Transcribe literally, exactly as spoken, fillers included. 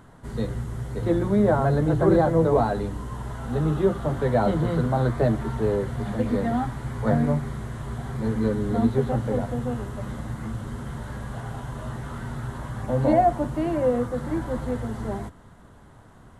sì, sì. che lui ha. Ma le misure sono uguali. Les mesures sont égales, mm-hmm. c'est seulement le thème qui se change. Ouais. Non. Les, les, les non, mesures sont égales. Tu es à côté, Patrick, ou tu es comme ça?